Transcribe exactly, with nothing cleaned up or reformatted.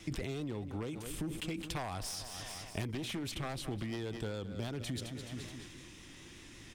annual Great Fruitcake Toss, and this year's toss will be at uh, Manitou's